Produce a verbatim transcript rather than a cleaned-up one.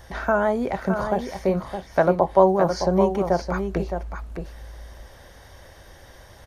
hau ac yn chwerthin fel y bobl welson ni gyda'r babi.